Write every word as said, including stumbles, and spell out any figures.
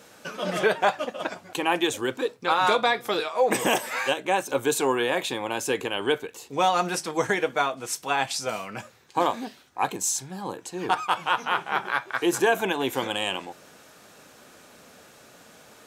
Can I just rip it? No, uh, go back for the, oh. That got a visceral reaction when I said, can I rip it? Well, I'm just worried about the splash zone. Hold on, I can smell it too. It's definitely from an animal.